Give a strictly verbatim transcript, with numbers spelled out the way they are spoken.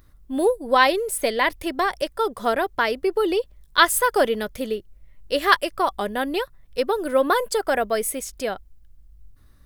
ମୁଁ wine cellar ଥିବା ଏକ ଘର ପାଇବି ବୋଲି ଆଶା କରିନଥିଲି, ଏହା ଏକ ଅନନ୍ୟ ଏବଂ ରୋମାଞ୍ଚକର ବୈଶିଷ୍ଟ୍ୟ।